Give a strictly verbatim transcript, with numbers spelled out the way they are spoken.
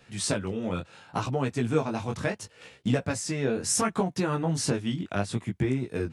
du salon. Armand est éleveur à la retraite. Il a passé cinquante et un ans de sa vie à s'occuper